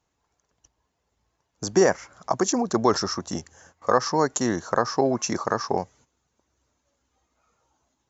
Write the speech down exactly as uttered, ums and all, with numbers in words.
сбер а почему ты больше шути хорошо окей хорошо учи хорошо